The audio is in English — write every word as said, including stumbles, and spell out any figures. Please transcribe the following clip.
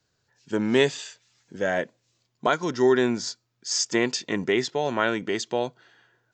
the myth that Michael Jordan's stint in baseball, in minor league baseball,